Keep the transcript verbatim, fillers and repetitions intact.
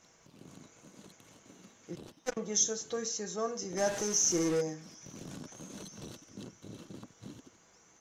викинги шестой сезон девятая серия